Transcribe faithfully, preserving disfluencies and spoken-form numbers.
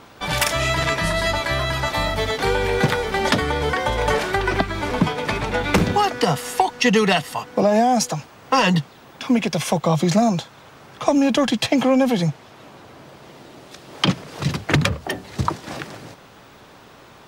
What the fuck did you do that for? Well, I asked him. And? Tommy, get the fuck off his land. Called me a dirty tinker and everything.